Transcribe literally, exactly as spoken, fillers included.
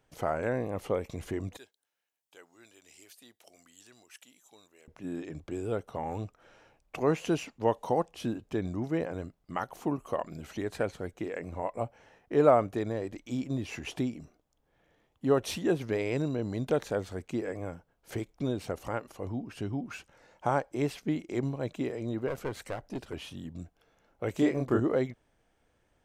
fejring af Frederik den femte, der uden den heftige promille måske kunne være blevet en bedre konge, drøstes, hvor kort tid den nuværende magtfuldkomne flertalsregering holder, eller om den er et egentligt system. I årtiers vane med mindretalsregeringer fægtede sig frem fra hus til hus, har S V M-regeringen i hvert fald skabt et regime. Regeringen behøver ikke